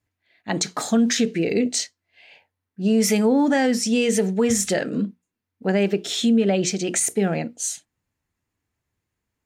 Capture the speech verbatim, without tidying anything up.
and to contribute using all those years of wisdom where they've accumulated experience.